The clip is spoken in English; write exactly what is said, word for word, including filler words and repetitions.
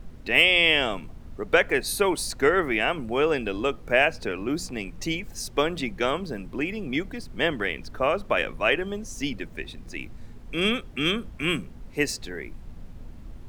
Damn! Rebecca is so scurvy I'm willing to look past her loosening teeth, spongy gums, and bleeding mucous membranes caused by a vitamin C deficiency. Mm-mm-mm. History.